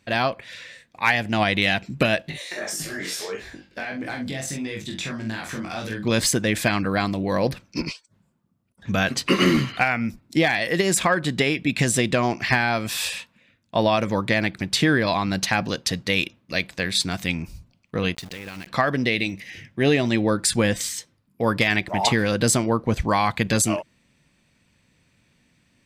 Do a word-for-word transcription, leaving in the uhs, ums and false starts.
out. I have no idea, but yeah, seriously, I'm, I'm guessing they've determined that from other glyphs that they've found around the world. But um, yeah, it is hard to date because they don't have a lot of organic material on the tablet to date. Like there's nothing really to date on it. Carbon dating really only works with organic rock. material. It doesn't work with rock. It doesn't. Oh.